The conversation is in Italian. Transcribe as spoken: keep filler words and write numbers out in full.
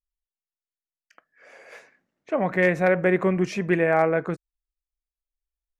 Diciamo che sarebbe riconducibile al